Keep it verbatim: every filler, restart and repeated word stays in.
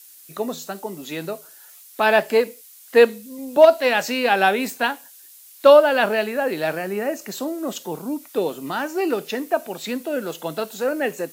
y cómo se están conduciendo para que te bote así a la vista toda la realidad. Y la realidad es que son unos corruptos. Más del ochenta por ciento de los contratos, eran el setenta por ciento